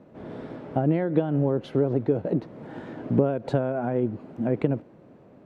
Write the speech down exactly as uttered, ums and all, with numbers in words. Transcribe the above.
An air gun works really good, but uh, I, I can